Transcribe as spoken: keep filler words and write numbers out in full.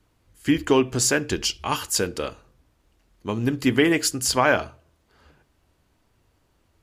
Field Goal Percentage, achtzehnter Man nimmt die wenigsten Zweier.